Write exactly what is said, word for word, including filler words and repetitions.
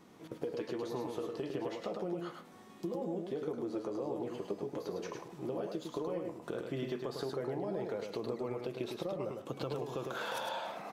Опять-таки в основном сорок третий масштаб у них. Ну вот я как бы заказал у них вот такую посылочку. Давайте вскроем. Как видите, посылка не маленькая, что довольно-таки странно, потому как